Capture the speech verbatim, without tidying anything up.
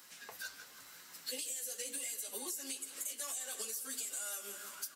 It adds up. They do add up. But who's the meat? It don't add up when it's freaking um.